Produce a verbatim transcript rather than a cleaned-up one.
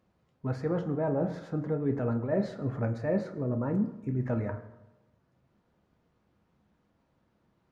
Les seves novel·les s'han traduït a l'anglès, el francès, l'alemany i l'italià.